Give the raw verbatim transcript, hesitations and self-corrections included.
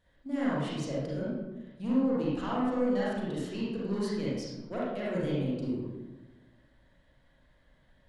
Now, she said to them, you will be powerful enough to defeat the Blueskins, whatever they may do.